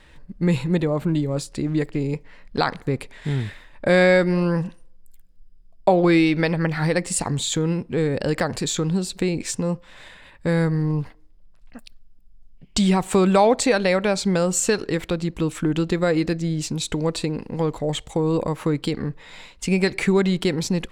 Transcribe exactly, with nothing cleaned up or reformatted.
med, med det offentlige også. Det er virkelig langt væk. Mm. Øhm, og øh, man, man har heller ikke de samme sund, øh, adgang til sundhedsvæsenet. Øhm, de har fået lov til at lave deres mad selv, efter de er blevet flyttet. Det var et af de sådan, store ting, Røde Kors prøvede at få igennem. Til gengæld køber de igennem sådan et